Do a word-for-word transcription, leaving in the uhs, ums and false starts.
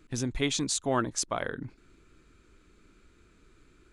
His impatient scorn expired.